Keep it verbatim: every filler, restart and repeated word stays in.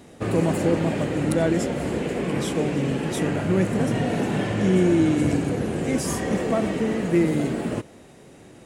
Toma formas particulares que son, que son las nuestras y es, es parte de